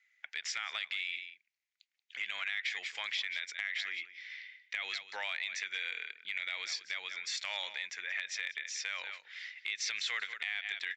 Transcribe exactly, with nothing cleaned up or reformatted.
It's not like a, you know, an actual function that's actually, that was brought into the, you know, that was that was installed into the headset itself. It's some sort of app that they're